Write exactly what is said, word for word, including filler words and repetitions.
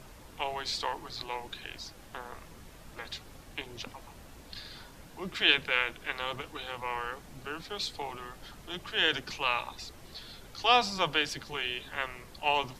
always start with lowercase um, letter in Java. We'll create that, and now that we have our very first folder, we'll create a class. Classes are basically um, all the